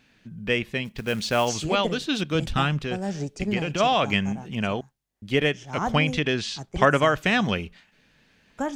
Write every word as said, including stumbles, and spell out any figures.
they think to themselves, well, this is a good time to, to get a dog and, you know, get it acquainted as part of our family.